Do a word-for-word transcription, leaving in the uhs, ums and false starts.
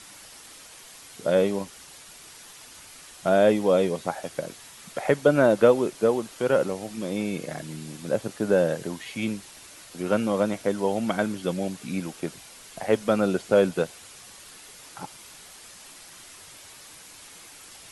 ايوه ايوه ايوه صح فعلا. بحب انا جو جو الفرق لو هم ايه يعني من الاخر كده روشين، بيغنوا اغاني حلوه وهم عيال مش دمهم تقيل وكده. احب انا الستايل ده.